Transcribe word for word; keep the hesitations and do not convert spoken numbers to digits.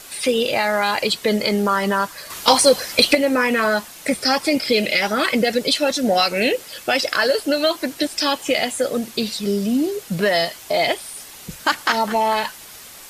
C-Ära, ich bin in meiner, auch so, ich bin in meiner Pistaziencreme-Ära, in der bin ich heute Morgen, weil ich alles nur noch mit Pistazie esse und ich liebe es. Aber